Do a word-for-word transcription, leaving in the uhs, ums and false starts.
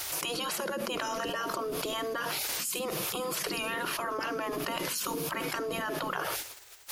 Castillo se retiró de la contienda sin inscribir formalmente su precandidatura.